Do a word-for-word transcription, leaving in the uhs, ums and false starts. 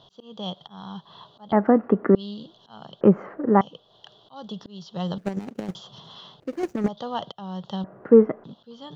say that uh, whatever degree uh, is like all degree is relevant, I guess, because no matter what uh, the prison prison